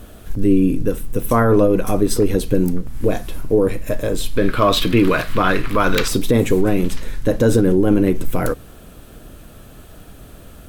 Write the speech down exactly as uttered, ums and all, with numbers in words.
the, the the fire load obviously has been wet or has been caused to be wet by, by the substantial rains. That doesn't eliminate the fire.